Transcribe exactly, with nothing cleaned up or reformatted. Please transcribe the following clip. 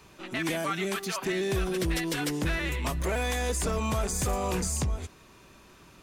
We are here to stay. My prayers are my songs.